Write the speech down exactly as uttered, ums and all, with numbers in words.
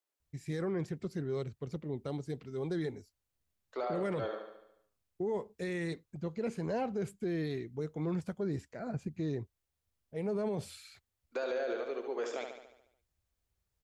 hicieron en ciertos servidores. Por eso preguntamos siempre, ¿de dónde vienes? Pero Claro, bueno, claro. Hugo, eh, tengo que ir a cenar, de este, voy a comer unos tacos de discada, así que ahí nos vamos. Dale, dale, no te preocupes, tranqui.